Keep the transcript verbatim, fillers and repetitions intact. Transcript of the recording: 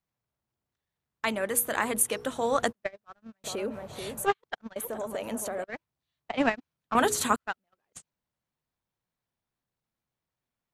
I noticed that I had skipped a hole at the very bottom of my shoe, so I had to unlace the whole thing and start over. But anyway, I wanted to talk about